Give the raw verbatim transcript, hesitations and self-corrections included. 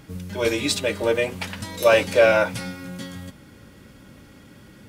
the way they used to make a living, like uh,